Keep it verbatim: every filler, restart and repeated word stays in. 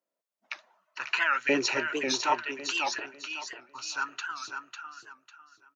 The caravans had been stopped in Giza for some time.